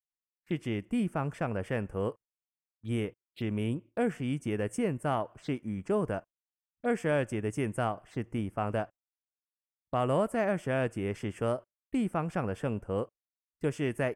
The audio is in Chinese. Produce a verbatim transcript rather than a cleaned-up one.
是指地方上的圣徒，也指明二十一节的建造是宇宙的，二十二节的建造是地方的。保罗在二十二节是说地方上的圣徒，就是在